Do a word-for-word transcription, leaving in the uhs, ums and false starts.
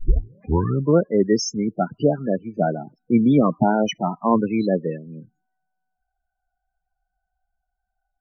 L'Ombre est dessiné par Pierre Larivala et mis en page par André Lavergne.